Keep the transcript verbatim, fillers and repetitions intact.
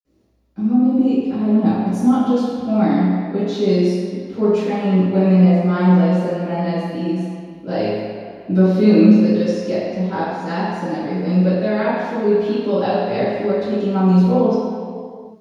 Oh, maybe I don't know. It's not just porn, which is portraying women as mindless and men as these, like, buffoons that just get to have sex and everything, but there are actually people out there who are taking on these roles